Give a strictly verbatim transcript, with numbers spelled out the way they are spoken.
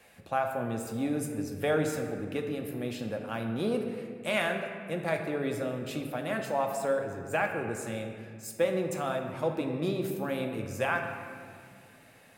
The platform is to use. It is very simple to get the information that I need, and Impact Theory's own Chief Financial Officer is exactly the same, spending time helping me frame exact